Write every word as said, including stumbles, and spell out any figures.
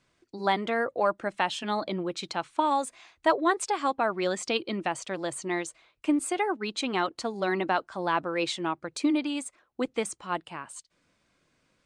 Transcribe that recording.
lender or professional in Wichita Falls that wants to help our real estate investor listeners, consider reaching out to learn about collaboration opportunities with this podcast.